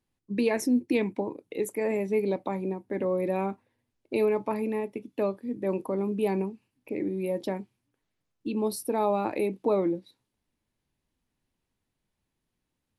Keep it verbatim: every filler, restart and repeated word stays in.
Vi hace un tiempo, es que dejé de seguir la página, pero era eh, una página de TikTok de un colombiano que vivía allá y mostraba eh, pueblos.